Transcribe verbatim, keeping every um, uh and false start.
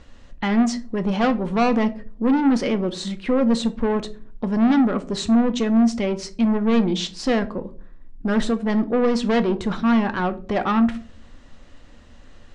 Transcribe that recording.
And with the help of Waldeck, William was able to secure the support of a number of the small German states in the Rhenish circle, most of them always ready to hire out their armed